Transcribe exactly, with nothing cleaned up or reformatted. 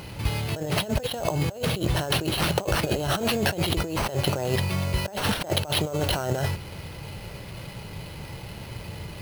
When the temperature on both heat pans reaches approximately one hundred twenty degrees centigrade, press the set button on the timer.